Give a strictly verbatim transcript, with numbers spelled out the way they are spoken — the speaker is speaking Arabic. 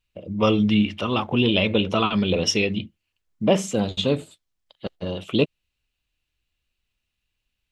بالدي طلع كل اللعيبه اللي طالعه من اللمسيه دي. بس انا شايف آه، فليك